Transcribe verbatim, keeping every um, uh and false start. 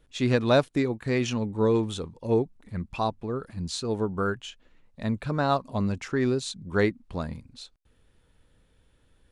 She had left the occasional groves of oak and poplar and silver birch and come out on the treeless great plains.